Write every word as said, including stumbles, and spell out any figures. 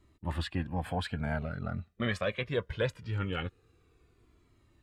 hvor, forskel, hvor forskellen er eller eller andet. Men hvis der ikke rigtig er plads til de her nuancer,